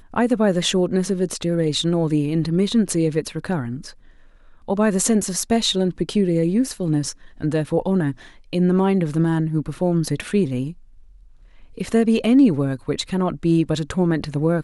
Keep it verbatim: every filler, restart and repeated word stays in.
either by the shortness of its duration or the intermittency of its recurrence, or by the sense of special and peculiar usefulness, and therefore honour, in the mind of the man who performs it freely. If there be any work which cannot be but a torment to the worker,